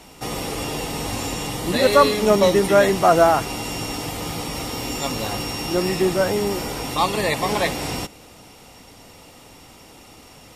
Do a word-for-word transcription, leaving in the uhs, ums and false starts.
Ini kan nyom di dua in pada. Nyom ya. Nyom di dua in. Pangre, pangre.